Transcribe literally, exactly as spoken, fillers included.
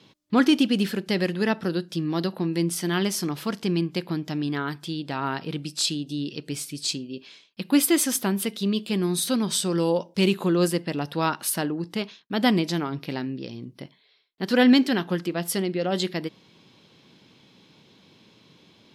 Molti tipi di frutta e verdura prodotti in modo convenzionale sono fortemente contaminati da erbicidi e pesticidi e queste sostanze chimiche non sono solo pericolose per la tua salute, ma danneggiano anche l'ambiente. Naturalmente una coltivazione biologica de-